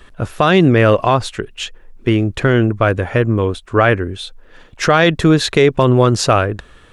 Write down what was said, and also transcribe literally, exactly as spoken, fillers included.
a fine male ostrich, being turned by the headmost riders, tried to escape on one side,